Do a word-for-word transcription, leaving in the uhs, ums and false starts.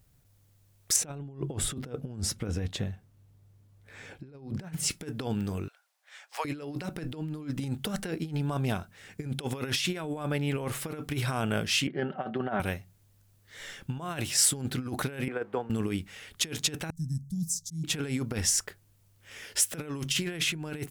Psalmul o sută unsprezece. Lăudați pe Domnul! Voi lăuda pe Domnul din toată inima mea, în tovărășia oamenilor fără prihană și în adunare. Mari sunt lucrările Domnului, cercetate de toți cei ce le iubesc. Strălucire și măreție